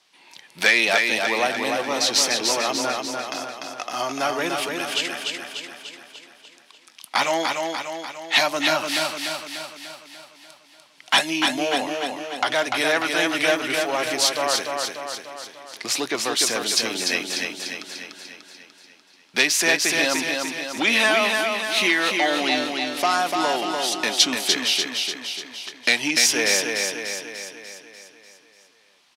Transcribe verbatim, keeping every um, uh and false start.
They, I think, were like many of us, just saying, Lord, I'm not, I'm not, I'm not ready for ministry. I don't, I don't, I don't have enough. I need more. I got to get everything together before I get started. Let's look at verse seventeen and eighteen. They said to him, we have here only five loaves and two fish. And he said,